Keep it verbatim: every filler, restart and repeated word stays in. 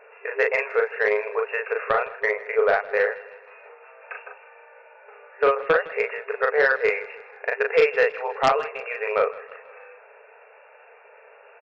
is the info screen, which is the front screen to go back there. So the first page is the prepare page, and it's the page that you will probably be using most.